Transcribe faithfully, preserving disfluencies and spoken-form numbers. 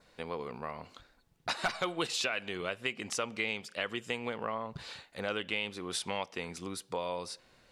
And what went wrong? I wish I knew. I think in some games everything went wrong. In other games it was small things, loose balls.